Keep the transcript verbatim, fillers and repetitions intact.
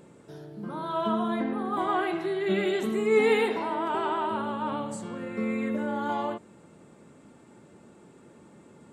My mind is the house without